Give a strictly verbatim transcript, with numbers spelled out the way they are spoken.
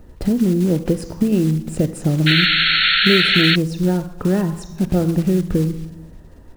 "Tell me of this queen," said Solomon, loosening his rough grasp upon the Hebrew.